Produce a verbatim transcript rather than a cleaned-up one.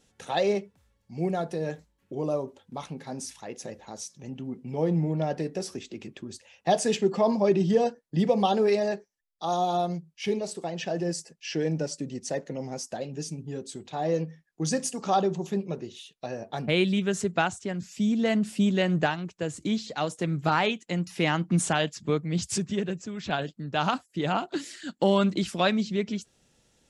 drei Monate Urlaub machen kannst, Freizeit hast, wenn du neun Monate das Richtige tust. Herzlich willkommen heute hier, lieber Manuel. Ähm, schön, dass du reinschaltest. Schön, dass du die Zeit genommen hast, dein Wissen hier zu teilen. Wo sitzt du gerade? Wo findet man dich äh, an? Hey, lieber Sebastian, vielen, vielen Dank, dass ich aus dem weit entfernten Salzburg mich zu dir dazuschalten darf. Ja? Und ich freue mich wirklich